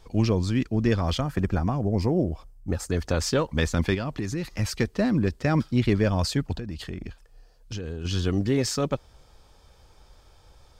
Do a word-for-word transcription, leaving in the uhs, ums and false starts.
Aujourd'hui, au Dérangeant, Philippe Lamarre, bonjour. Merci de l'invitation. Bien, ça me fait grand plaisir. Est-ce que tu aimes le terme irrévérencieux pour te décrire? Je, j'aime bien ça.